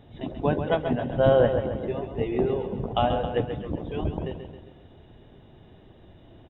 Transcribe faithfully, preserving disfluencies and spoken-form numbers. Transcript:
se encuentra amenazada de extinción debido a la destrucción de